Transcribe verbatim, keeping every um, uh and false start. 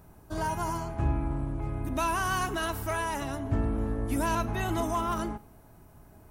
Goodbye, my friend. You have been the one.